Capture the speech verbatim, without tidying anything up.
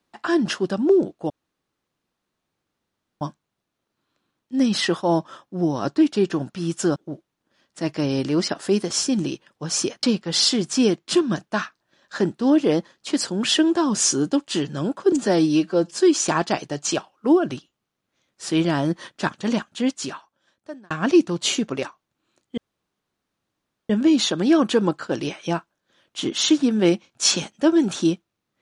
暗处的目光。那时候我对这种逼仄，在给刘小飞的信里我写，这个世界这么大，很多人却从生到死都只能困在一个最狭窄的角落里，虽然长着两只脚，但哪里都去不了。人为什么要这么可怜呀？只是因为钱的问题？